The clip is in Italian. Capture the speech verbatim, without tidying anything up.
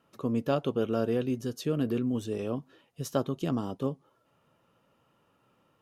Il comitato per la realizzazione del museo è stato chiamato